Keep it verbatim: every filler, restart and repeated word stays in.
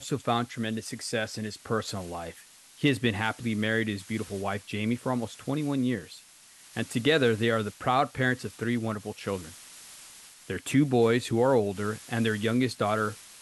also found tremendous success in his personal life. He has been happily married to his beautiful wife, Jamie, for almost twenty-one years. And together, they are the proud parents of three wonderful children. Their two boys who are older, and their youngest daughter,